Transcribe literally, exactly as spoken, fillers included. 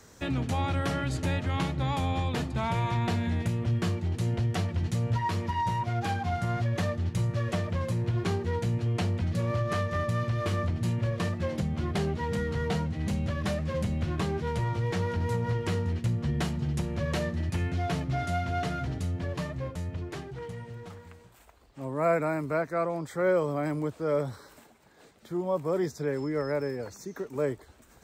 In the water, stay drunk all the time. All right, I am back out on trail. I am with uh, two of my buddies today. We are at a, a secret lake.